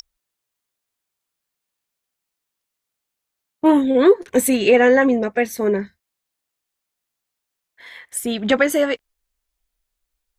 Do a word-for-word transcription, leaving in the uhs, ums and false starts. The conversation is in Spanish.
Ujú, sí, eran la misma persona. Sí, yo pensé,